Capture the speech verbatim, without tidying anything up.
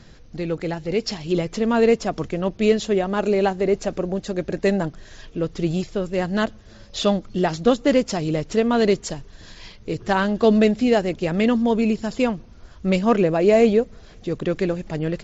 de lo que las derechas y la extrema derecha, porque no pienso llamarle las derechas por mucho que pretendan los trillizos de Aznar, son las dos derechas y la extrema derecha, están convencidas de que a menos movilización mejor le vaya a ellos. Yo creo que los españoles